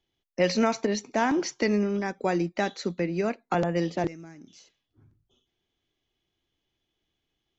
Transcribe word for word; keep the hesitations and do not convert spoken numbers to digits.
Els nostres tancs tenen una qualitat superior a la dels alemanys.